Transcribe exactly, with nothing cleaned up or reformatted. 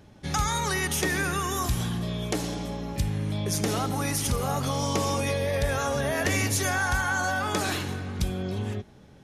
Only truth. It's not we struggle, oh yeah.